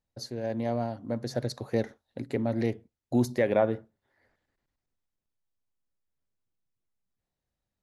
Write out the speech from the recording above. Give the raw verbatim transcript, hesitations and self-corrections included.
La ciudadanía va, va a empezar a escoger el que más le guste, agrade.